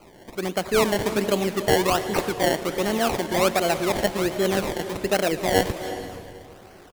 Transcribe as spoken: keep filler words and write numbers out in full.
Implementación de este Centro Municipal de Acústica que tenemos, empleado para las diversas mediciones acústicas realizadas